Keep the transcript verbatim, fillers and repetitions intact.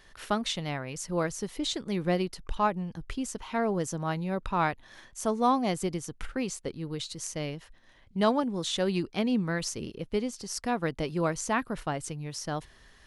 Functionaries who are sufficiently ready to pardon a piece of heroism on your part, so long as it is a priest that you wish to save. No one will show you any mercy if it is discovered that you are sacrificing yourself.